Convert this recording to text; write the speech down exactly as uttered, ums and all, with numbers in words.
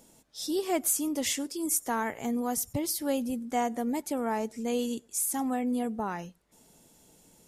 He had seen the shooting star and was persuaded that the meteorite lay somewhere nearby.